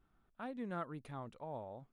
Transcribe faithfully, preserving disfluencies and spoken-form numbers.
I do not recount all,